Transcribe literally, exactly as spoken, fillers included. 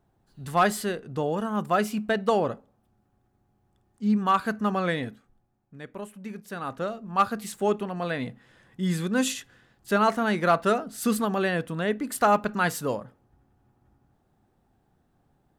двайсет долара на двайсет и пет долара. И махат намалението. Не просто дигат цената, махат и своето намаление. И изведнъж цената на играта с намалението на Epic става петнайсет долара.